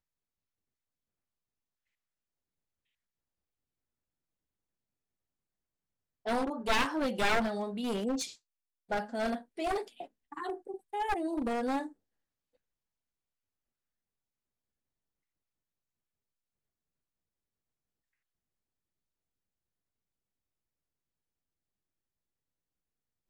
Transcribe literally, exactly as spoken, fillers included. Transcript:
É um lugar legal, né? Um ambiente bacana. Pena que é caro pra caramba, né?